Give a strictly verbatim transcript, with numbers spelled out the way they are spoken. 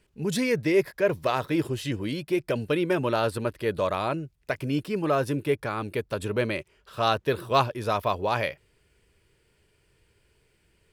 مجھے یہ دیکھ کر واقعی خوشی ہوئی کہ کمپنی میں ملازمت کے دوران تکنیکی ملازم کے کام کے تجربے میں خاطر خواہ اضافہ ہوا ہے۔